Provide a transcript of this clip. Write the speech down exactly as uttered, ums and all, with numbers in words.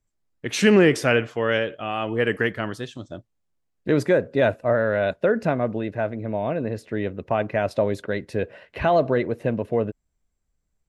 extremely excited for it. Uh, we had a great conversation with him. It was good. Yeah. Our uh, third time, I believe, having him on in the history of the podcast. Always great to calibrate with him before the